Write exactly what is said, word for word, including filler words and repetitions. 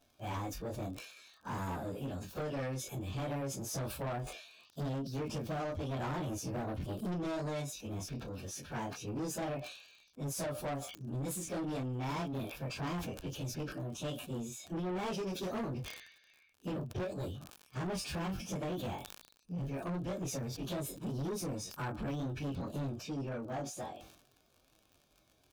ads within, uh, you know, the footers and the headers and so forth. And you're developing an audience, you're developing an email list, you can ask people to subscribe to your newsletter, and so forth. I mean, this is going to be a magnet for traffic because people are going to take these. I mean, imagine if you owned, you know, Bitly. How much traffic do they get? You have your own Bitly service because the users are bringing people into your website.